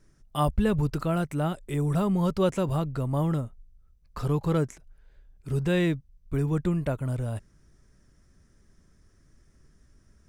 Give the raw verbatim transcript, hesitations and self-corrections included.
आपल्या भूतकाळातला एवढा महत्त्वाचा भाग गमावणं खरोखरच हृदय पिळवटून टाकणारं आहे.